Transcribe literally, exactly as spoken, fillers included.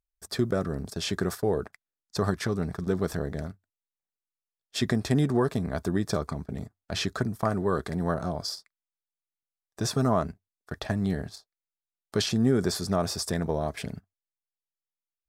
with two bedrooms that she could afford so her children could live with her again. She continued working at the retail company as she couldn't find work anywhere else. This went on for ten years, but she knew this was not a sustainable option.